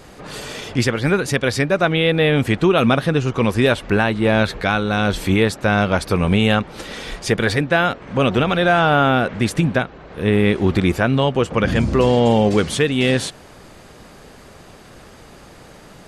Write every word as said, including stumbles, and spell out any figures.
Y se presenta, se presenta también en Fitur, al margen de sus conocidas playas, calas, fiesta, gastronomía. Se presenta, bueno, de una manera distinta, eh, utilizando, pues por ejemplo, webseries,